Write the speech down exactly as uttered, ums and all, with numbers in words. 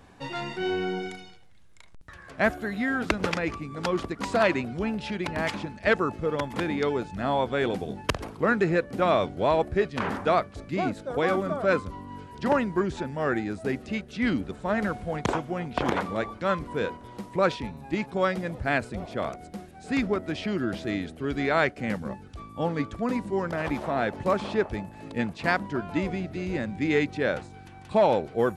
After years in the making, the most exciting wing shooting action ever put on video is now available. Learn to hit dove, wild pigeons, ducks, geese, quail, and pheasant. Join Bruce and Marty as they teach you the finer points of wing shooting like gun fit, flushing, decoying, and passing shots. See what the shooter sees through the eye camera. Only twenty-four ninety-five plus shipping in chapter D V D and V H S. Call or